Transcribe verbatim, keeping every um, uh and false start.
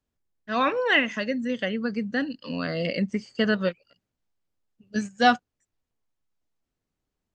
هو عموما الحاجات دي غريبة جدا، وانت كده ب- بالظبط.